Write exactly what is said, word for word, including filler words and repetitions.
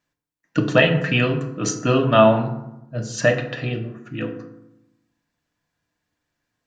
The playing field is still known as Zach Taylor Field.